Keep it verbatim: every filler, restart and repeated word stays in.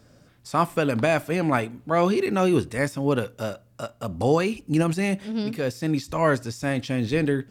So I'm feeling bad for him. Like, bro, he didn't know he was dancing with a a, a, a boy. You know what I'm saying? Mm-hmm. Because Cindy Starr is the same transgender